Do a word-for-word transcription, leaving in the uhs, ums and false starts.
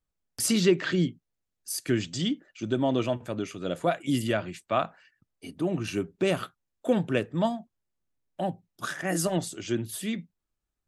Si j'écris ce que je dis, je demande aux gens de faire deux choses à la fois, ils n'y arrivent pas, et donc je perds complètement en présence. Je ne suis